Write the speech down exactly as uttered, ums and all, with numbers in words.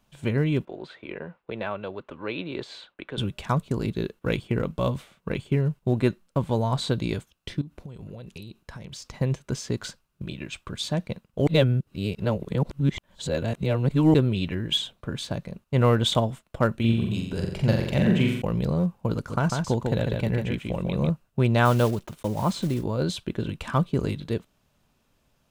variables here. We now know what the radius, because we calculated it right here above, right here, we'll get a velocity of two point one eight times ten to the sixth meters per second. Or no, said at the meters per second. In order to solve part B, the kinetic energy formula, or the classical kinetic energy formula, we now know what the velocity was because we calculated it